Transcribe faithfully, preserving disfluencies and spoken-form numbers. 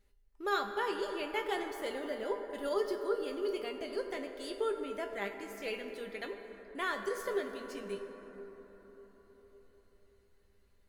మా అబ్బాయి ఎండాకాలం సెలవులలో రోజుకు ఎనిమిది గంటలు తన కీబోర్డ్ మీద ప్రాక్టీస్ చేయడం చూడటం నా అదృష్టమనిపించింది.